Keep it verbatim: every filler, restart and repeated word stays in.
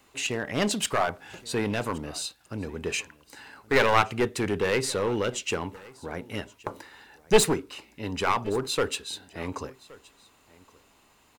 share, and subscribe so you never miss a new edition. We got a lot to get to today, so let's jump right in. This week in job board searches and clicks.